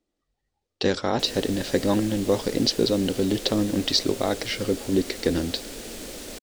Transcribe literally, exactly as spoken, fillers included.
Der Rat hat in der vergangenen Woche insbesondere Litauen und die Slowakische Republik genannt.